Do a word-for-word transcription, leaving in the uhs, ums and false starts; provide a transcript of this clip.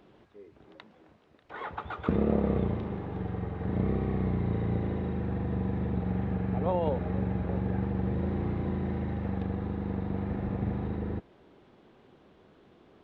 Luego.